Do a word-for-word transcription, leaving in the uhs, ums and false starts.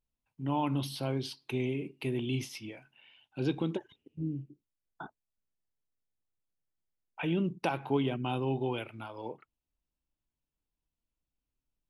No, no sabes qué, qué delicia. Haz de cuenta que mm, hay un taco llamado Gobernador.